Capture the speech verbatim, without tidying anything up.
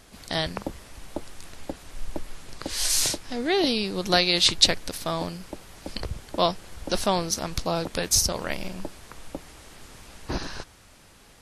And I really would like it if she checked the phone. Well, the phone's unplugged, but it's still ringing.